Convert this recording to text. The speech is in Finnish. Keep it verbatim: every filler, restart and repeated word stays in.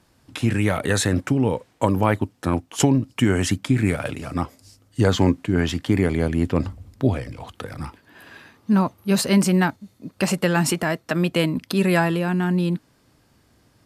kirja ja sen tulo on vaikuttanut sun työhösi kirjailijana ja sun työhösi Kirjailijaliiton puheenjohtajana? No jos ensinnä käsitellään sitä, että miten kirjailijana, niin